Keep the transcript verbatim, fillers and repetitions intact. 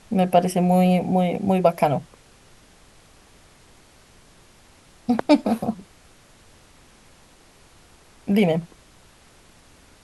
Me parece muy, muy, muy bacano. Dime.